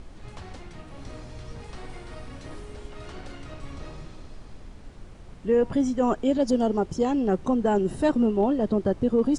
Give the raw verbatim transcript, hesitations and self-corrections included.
Le président Iradjon Armapian condamne fermement l'attentat terroriste